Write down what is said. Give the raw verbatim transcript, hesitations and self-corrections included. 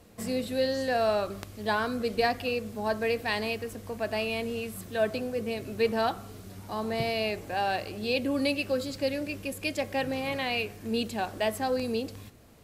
As usual, uh, Ram विद्या के बहुत बड़े फ़ैन है, तो सबको पता ही है, and he is flirting with him with her. और मैं uh, ये ढूंढने की कोशिश कर रही हूँ कि किसके चक्कर में है, and I meet her, that's how we meet.